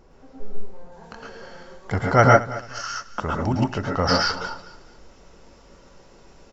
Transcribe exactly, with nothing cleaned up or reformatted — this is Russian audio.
какашка будто какашка.